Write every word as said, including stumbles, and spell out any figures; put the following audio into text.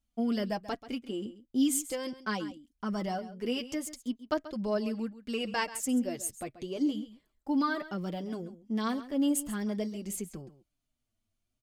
ಮೂಲದ ಪತ್ರಿಕೆ eastern I ಅವರ ಗ್ರೇಟೆಸ್ಟ್ ಇಪ್ಪತ್ತು ಬಾಲಿವುಡ್ ಪ್ಲೇಬ್ಯಾಕ್ ಸಿಂಗರ್ಸ್ ಪಟ್ಟಿಯಲ್ಲಿ ಕುಮಾರ್ ಅವರನ್ನು ನಾಲ್ಕನೇ ಸ್ಥಾನದಲ್ಲಿರಿಸಿತು.